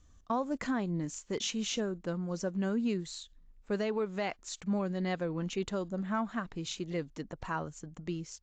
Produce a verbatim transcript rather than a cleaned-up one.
All the kindness that she showed them was of no use, for they were vexed more than ever when she told them how happy she lived at the palace of the Beast.